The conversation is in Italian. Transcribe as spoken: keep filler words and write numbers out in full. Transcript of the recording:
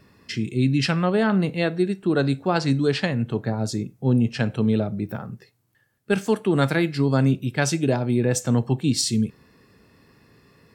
e i diciannove anni è addirittura di quasi duecento casi ogni centomila abitanti. Per fortuna tra i giovani i casi gravi restano pochissimi.